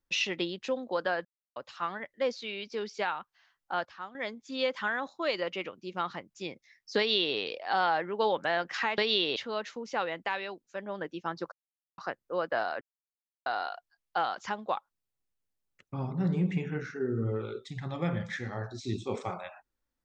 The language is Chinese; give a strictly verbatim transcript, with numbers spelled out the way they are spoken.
是离中国的唐人，类似于就像呃唐人街、唐人会的这种地方很近，所以呃如果我们开所以车出校园大约五分钟的地方就有很多的呃呃餐馆。哦，那您平时是经常在外面吃，还是自己做饭的呀？